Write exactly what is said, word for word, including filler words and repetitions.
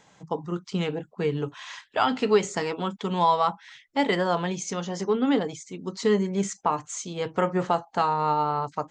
un po' bruttine per quello. Però anche questa, che è molto nuova, è arredata malissimo. Cioè, secondo me la distribuzione degli spazi è proprio fatta, fatta